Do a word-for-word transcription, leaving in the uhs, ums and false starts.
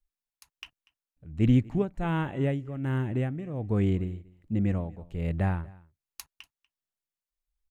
Three quarter ya igana rĩa mĩrongo ĩrĩ nĩ mĩrongo kenda.